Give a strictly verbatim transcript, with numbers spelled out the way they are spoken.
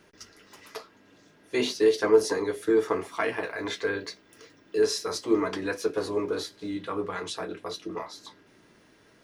Wichtig, damit sich ein Gefühl von Freiheit einstellt, ist, dass du immer die letzte Person bist, die darüber entscheidet, was du machst.